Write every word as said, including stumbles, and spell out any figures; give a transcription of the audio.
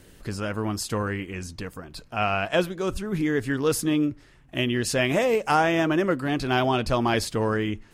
because everyone's story is different. Uh, as we go through here, if you're listening and you're saying, hey, I am an immigrant and I want to tell my story,